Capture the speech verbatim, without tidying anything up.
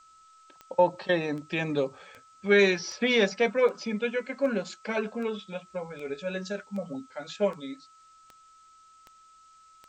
Ok, entiendo. Pues sí, es que hay pro- siento yo que con los cálculos los profesores suelen ser como muy cansones.